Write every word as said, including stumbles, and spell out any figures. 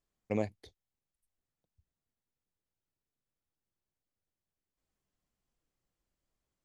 معلومات.